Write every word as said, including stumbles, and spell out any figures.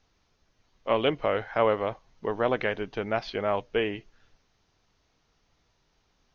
Olimpo, however, were relegated to Nacional B.